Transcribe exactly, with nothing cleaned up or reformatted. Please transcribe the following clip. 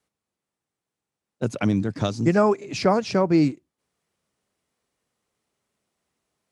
That's, I mean, they're cousins. You know, Sean Shelby